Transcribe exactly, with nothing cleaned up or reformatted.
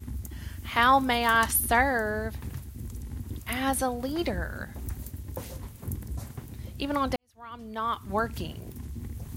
How may I serve as a leader? Even on days where I'm not working.